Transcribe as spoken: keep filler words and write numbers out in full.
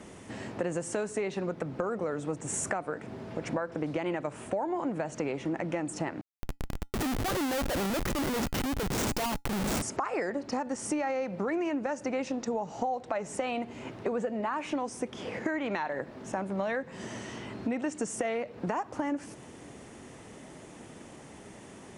that his association with the burglars was discovered, which marked the beginning of a formal investigation against him. It's important to note that Nixon and his chief of staff conspired to have the C I A bring the investigation to a halt by saying it was a national security matter. Sound familiar? Needless to say, that plan